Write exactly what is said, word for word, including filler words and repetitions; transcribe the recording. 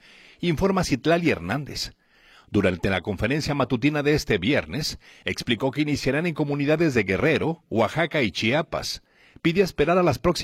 Informa Citlali Hernández. Durante la conferencia matutina de este viernes, explicó que iniciarán en comunidades de Guerrero, Oaxaca y Chiapas. Pide esperar a las próximas